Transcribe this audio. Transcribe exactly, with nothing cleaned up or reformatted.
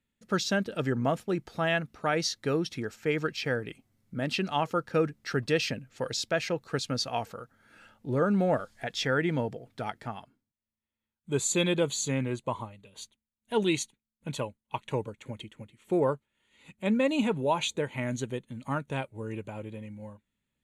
percent of your monthly plan price goes to your favorite charity. Mention offer code TRADITION for a special Christmas offer. Learn more at charity mobile dot com. The Synod of Sin is behind us, at least until October twenty twenty-four, and many have washed their hands of it and aren't that worried about it anymore.